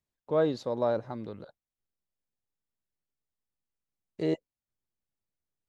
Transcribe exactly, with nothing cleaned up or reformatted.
كويس والله الحمد لله. ايه؟